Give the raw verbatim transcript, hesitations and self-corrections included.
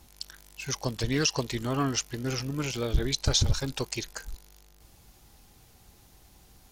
Sus contenidos continuaron en los primeros números de la revista Sargento Kirk.